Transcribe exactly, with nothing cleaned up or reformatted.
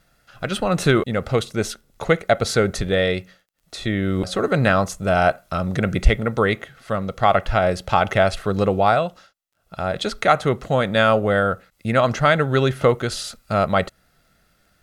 I just wanted to, you know, post this quick episode today to sort of announce that I'm going to be taking a break from the Productize podcast for a little while. Uh, it just got to a point now where, you know, I'm trying to really focus uh, my